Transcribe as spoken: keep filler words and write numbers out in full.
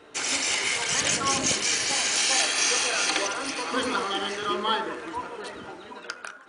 Questa non la venderò mai perché